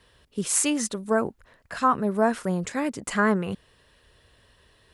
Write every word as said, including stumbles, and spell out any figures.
He seized a rope, caught me roughly, and tried to tie me.